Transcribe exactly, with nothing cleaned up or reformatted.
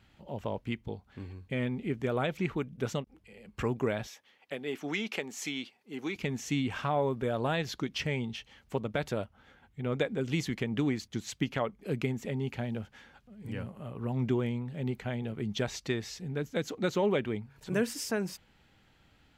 of our people. Mm-hmm. And if their livelihood does not progress, and if we can see, if we can see how their lives could change for the better, you know, that the least we can do is to speak out against any kind of you yeah. know, uh, wrongdoing, any kind of injustice, and that's that's that's all we're doing. So. And there's a sense